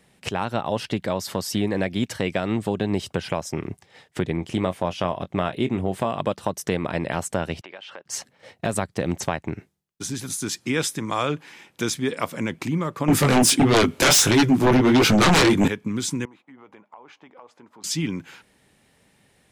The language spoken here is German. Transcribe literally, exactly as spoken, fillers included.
Klarer Ausstieg aus fossilen Energieträgern wurde nicht beschlossen. Für den Klimaforscher Ottmar Edenhofer aber trotzdem ein erster richtiger Schritt. Er sagte im Zweiten: Das ist jetzt das erste Mal, dass wir auf einer Klimakonferenz über das reden, worüber wir schon lange reden hätten müssen, nämlich über den Ausstieg aus den Fossilen.